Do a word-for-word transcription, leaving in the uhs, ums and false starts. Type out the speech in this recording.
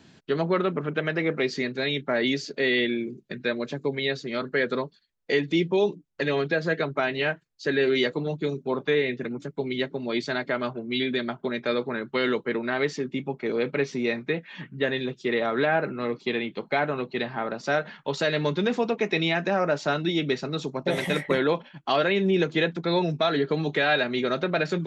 Yo me acuerdo perfectamente que el presidente de mi país, el, entre muchas comillas, señor Petro, el tipo, en el momento de hacer campaña, se le veía como que un corte, entre muchas comillas, como dicen acá, más humilde, más conectado con el pueblo, pero una vez el tipo quedó de presidente, ya ni les quiere hablar, no lo quiere ni tocar, no lo quiere abrazar. O sea, en el montón de fotos que tenía antes abrazando y besando supuestamente al pueblo, ahora ni, ni lo quiere tocar con un palo. Y es como que, dale, amigo, ¿no te parece un